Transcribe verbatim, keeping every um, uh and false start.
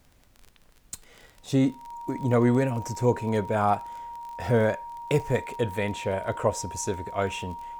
She, you know, we went on to talking about her epic adventure across the Pacific Ocean